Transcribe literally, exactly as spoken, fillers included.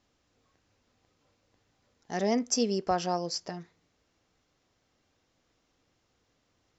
рен тиви пожалуйста